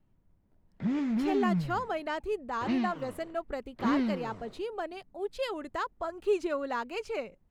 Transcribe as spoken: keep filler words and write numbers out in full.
છેલ્લા છ મહિનાથી દારૂના વ્યસનનો પ્રતિકાર કર્યા પછી મને ઊંચે ઉડતા પંખી જેવું લાગે છે.